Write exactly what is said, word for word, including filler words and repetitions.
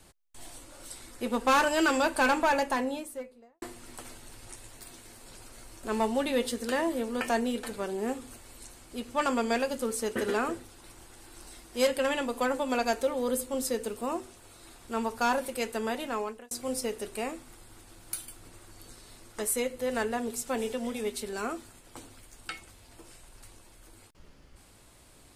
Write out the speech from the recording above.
இப்போ பாருங்க நம்ம கடம்பால தண்ணியே சேர்க்கல, நம்ம மூடி வச்சதுல எவ்வளோ தண்ணி இருக்கு பாருங்க. இப்போ நம்ம மிளகுத்தூள் சேர்த்துடலாம். ஏற்கனவே நம்ம குழம்பு மிளகாத்தூள் ஒரு ஸ்பூன் சேர்த்துருக்கோம். நம்ம காரத்துக்கு ஏற்ற மாதிரி நான் ஒன்றரை ஸ்பூன் சேர்த்துருக்கேன். இப்போ சேர்த்து நல்லா மிக்ஸ் பண்ணிட்டு மூடி வச்சிடலாம்.